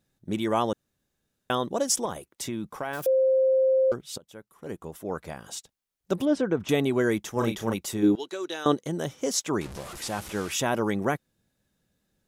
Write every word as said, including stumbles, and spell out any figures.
Meteorologists found what it's like to craft such a critical forecast. The blizzard of January twenty twenty-two will go down in the history books after shattering records